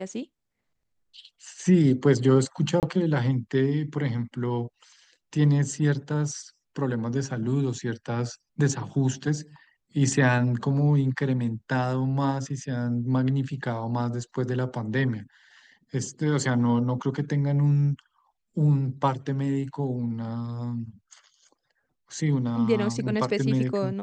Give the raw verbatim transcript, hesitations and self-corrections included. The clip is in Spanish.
así. Sí, pues yo he escuchado que la gente, por ejemplo, tiene ciertos problemas de salud o ciertos desajustes y se han como incrementado más y se han magnificado más después de la pandemia. Este, o sea, no, no creo que tengan un, un parte médico, una, sí, Un una, diagnóstico un en parte específico, médico. ¿no?